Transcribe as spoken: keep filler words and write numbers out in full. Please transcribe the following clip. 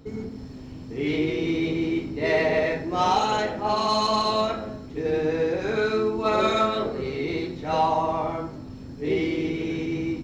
Lead my heart to worldly charms.